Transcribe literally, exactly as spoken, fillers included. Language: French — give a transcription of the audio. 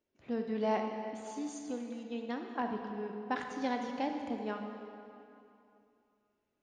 Le de la Cicciolina avec le Parti radical italien.